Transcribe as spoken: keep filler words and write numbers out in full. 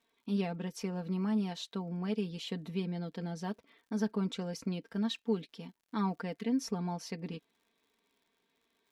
Я обратила внимание, что у Мэри еще две минуты назад закончилась нитка на шпульке, а у Кэтрин сломался гриф.